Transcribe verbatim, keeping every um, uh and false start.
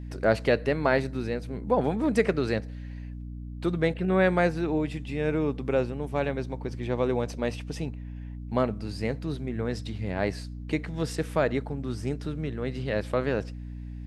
Acho que é até mais de duzentos. Bom, vamos dizer que é duzentos. Tudo bem que não é mais... Hoje o dinheiro do Brasil não vale a mesma coisa que já valeu antes. Mas, tipo assim... Mano, duzentos milhões de reais. O que que você faria com duzentos milhões de reais? Fala a verdade.